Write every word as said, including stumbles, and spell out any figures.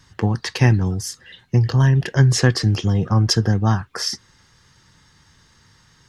bought camels and climbed uncertainly onto their backs.